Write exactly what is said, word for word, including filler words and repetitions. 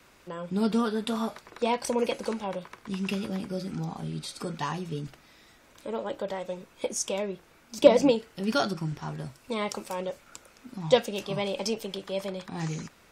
Now. No, don't, don't. Yeah, because I want to get the gunpowder. You can get it when it goes in water. You just go diving. I don't like go diving. It's scary. It scares yeah. me. Have you got the gunpowder? Yeah, I couldn't find it. Oh, don't think it gave any. I didn't think it gave any. I didn't.